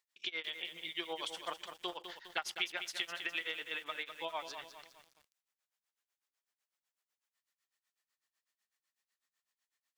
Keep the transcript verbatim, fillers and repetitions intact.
che è meglio soprattutto la spiegazione delle, delle varie cose.